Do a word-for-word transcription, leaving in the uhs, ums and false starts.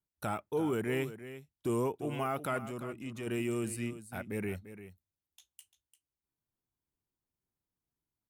ka o were too ụmụaka jụrụ ijere ya ozi akpịrị.